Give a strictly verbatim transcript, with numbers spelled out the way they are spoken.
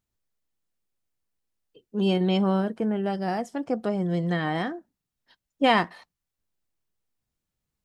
Y es mejor que no lo hagas porque pues no es nada. Ya,